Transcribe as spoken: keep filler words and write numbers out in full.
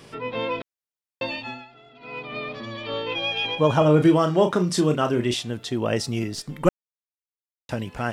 Well, hello everyone. Welcome to another edition of Two Ways News. Tony Payne.